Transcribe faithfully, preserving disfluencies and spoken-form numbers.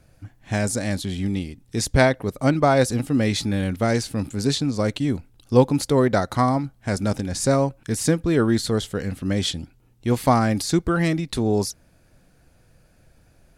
has the answers you need. It's packed with unbiased information and advice from physicians like you. locum story dot com has nothing to sell. It's simply a resource for information. You'll find super handy tools